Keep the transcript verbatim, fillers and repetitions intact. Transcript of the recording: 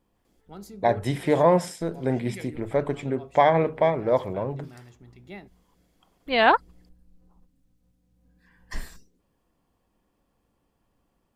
Once you La go to différence linguistique, le fait que tu ne parles pas leur langue. Ja.